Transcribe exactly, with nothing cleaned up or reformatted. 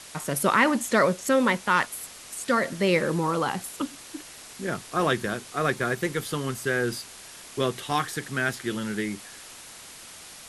process. So I would start with some of my thoughts, start there more or less. Yeah, I like that. I like that. I think if someone says, well, toxic masculinity,